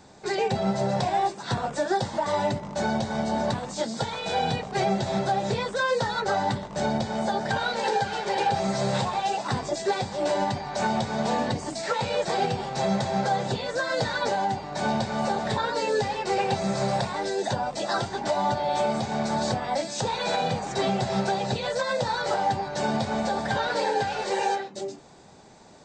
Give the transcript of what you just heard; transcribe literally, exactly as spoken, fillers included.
It's hard to look back at your baby, but here's my number, so call me baby. Hey, I just met you, and this is crazy, but here's my number, so call me maybe. And all the other boys try to chase me, but here's my number, so call me maybe.